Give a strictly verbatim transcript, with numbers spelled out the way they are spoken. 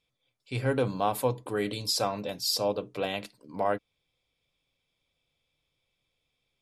He heard a muffled grating sound and saw the blank mark